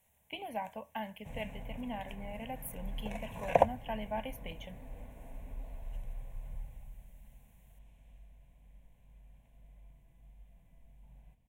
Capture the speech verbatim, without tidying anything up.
Viene usato anche per determinare le relazioni che intercorrono tra le varie specie.